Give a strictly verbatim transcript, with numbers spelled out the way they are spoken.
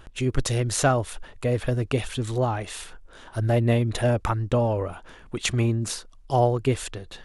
Jupiter himself gave her the gift of life, and they named her Pandora, which means all gifted.